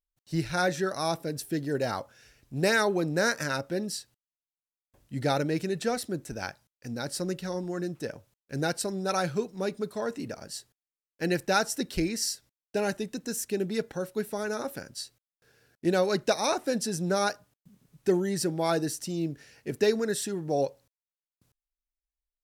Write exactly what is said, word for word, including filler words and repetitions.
He has your offense figured out. Now, when that happens, you got to make an adjustment to that. And that's something Kellen Moore didn't do. And that's something that I hope Mike McCarthy does. And if that's the case, then I think that this is going to be a perfectly fine offense. You know, like the offense is not the reason why this team, if they win a Super Bowl,